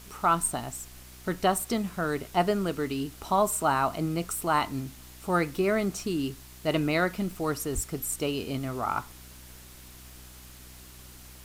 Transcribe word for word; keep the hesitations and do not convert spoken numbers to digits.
process for Dustin Hurd, Evan Liberty, Paul Slough, and Nick Slatton for a guarantee that American forces could stay in Iraq.